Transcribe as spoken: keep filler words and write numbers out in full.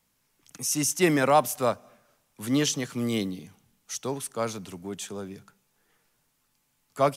системе рабства внешних мнений. Что скажет другой человек? Как